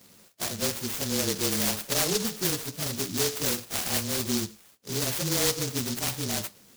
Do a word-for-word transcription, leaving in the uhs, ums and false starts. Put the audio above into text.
uh, versus some of the other dating apps. But I would be curious to kind of get your take uh, on maybe, you know, some of the other things we've been talking about.